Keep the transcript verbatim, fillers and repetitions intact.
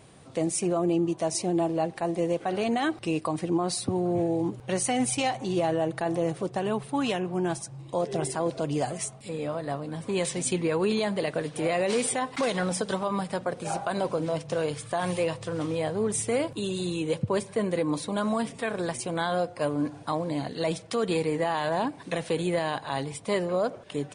Extensiva una invitación al alcalde de Palena, que confirmó su presencia, y al alcalde de Futaleufú y algunas otras autoridades. Eh, hola, buenos días, soy Silvia Williams de la colectividad galesa. Bueno, nosotros vamos a estar participando con nuestro stand de gastronomía dulce y después tendremos una muestra relacionada a una, la historia heredada referida al Stedbot, que